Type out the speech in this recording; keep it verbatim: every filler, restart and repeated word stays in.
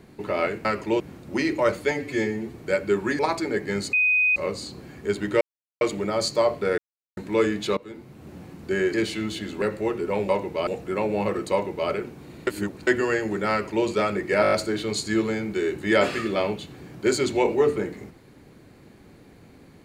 Okay, we are thinking that the reason plotting against us is because when I stop the employee chopping, the issues she's reported, they don't talk about it. They don't want her to talk about it. If you're figuring we're not close down the gas station, stealing the V I P lounge, this is what we're thinking.